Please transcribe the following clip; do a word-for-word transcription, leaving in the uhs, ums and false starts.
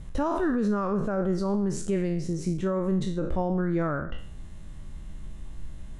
Telford was not without his own misgivings as he drove into the Palmer yard.